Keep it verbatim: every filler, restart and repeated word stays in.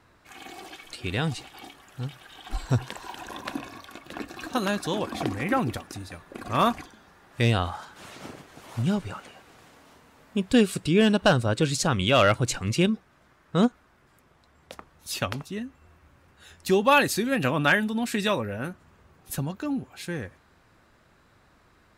体谅些。嗯，看来昨晚是没让你长记性啊。鸳鸯，你要不要脸？你对付敌人的办法就是下迷药然后强奸吗？嗯？强奸？酒吧里随便找个男人都能睡觉的人，怎么跟我睡？